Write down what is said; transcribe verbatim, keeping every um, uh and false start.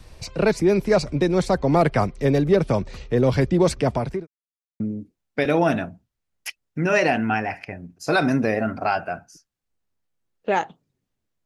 residencias de nuestra comarca, en El Bierzo. El objetivo es que a partir... Pero bueno, no eran mala gente, solamente eran ratas. Claro.